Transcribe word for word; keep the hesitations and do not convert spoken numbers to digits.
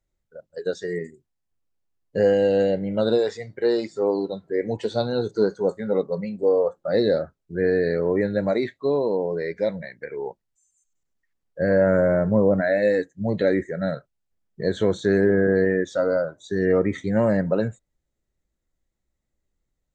Ella se, eh, mi madre siempre hizo durante muchos años, esto estuvo haciendo los domingos paella, de, o bien de marisco o de carne, pero eh, muy buena, es muy tradicional. Eso se, se, se originó en Valencia.